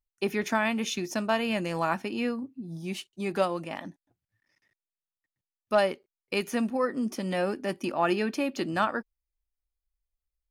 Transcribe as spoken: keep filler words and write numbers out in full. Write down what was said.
if you're trying to shoot somebody and they laugh at you, you sh- you go again. But it's important to note that the audio tape did not record